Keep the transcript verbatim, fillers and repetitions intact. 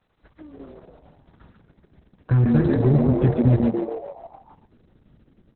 Контакт группы пикник.